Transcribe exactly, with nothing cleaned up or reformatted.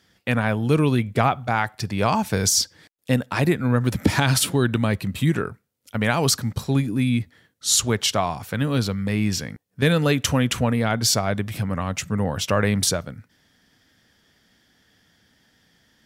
And I literally got back to the office and I didn't remember the password to my computer. I mean, I was completely switched off and it was amazing. Then in late twenty twenty, I decided to become an entrepreneur, start AIM seven.